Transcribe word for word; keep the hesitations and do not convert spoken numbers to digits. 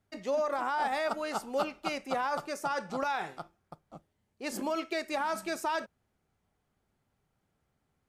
जो रहा है वो इस मुल्क के इतिहास के साथ जुड़ा है, इस मुल्क के इतिहास के साथ